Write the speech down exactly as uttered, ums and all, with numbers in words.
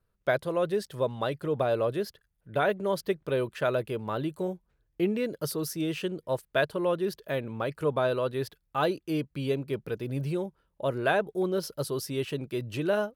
pathologist व microbiologist, diagnostic प्रयोगशाला के मालिकों, Indian association of pathologist and microbiologist IAPM के प्रतिनिधियों और लैब ओनर्स एसोसिएशन के जिला